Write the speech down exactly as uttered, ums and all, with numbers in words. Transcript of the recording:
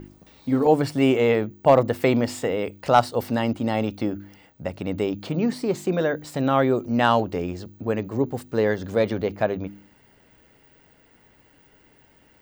You're obviously uh, part of the famous uh, class of nineteen ninety-two back in the day. Can you see a similar scenario nowadays when a group of players graduate the academy?